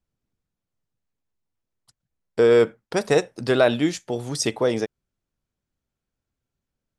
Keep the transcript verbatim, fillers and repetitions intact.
Euh, peut-être de la luge pour vous, c'est quoi exactement?